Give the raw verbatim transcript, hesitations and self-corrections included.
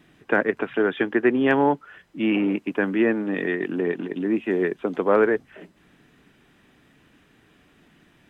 esta, esta celebración que teníamos y, y también eh, le, le, le dije, Santo Padre,